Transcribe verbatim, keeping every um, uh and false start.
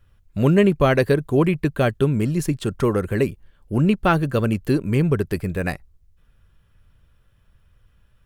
முன்னணி பாடகர் கோடிட்டுக் காட்டும் மெல்லிசைச் சொற்றொடர்களை உன்னிப்பாக கவனித்து மேம்படுத்துகின்றன.